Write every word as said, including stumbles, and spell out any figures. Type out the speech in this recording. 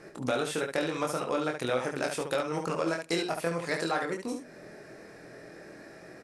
بلاش اتكلم مثلا اقول لك لو بحب الاكشن والكلام ده، ممكن اقول لك ايه الافلام والحاجات اللي عجبتني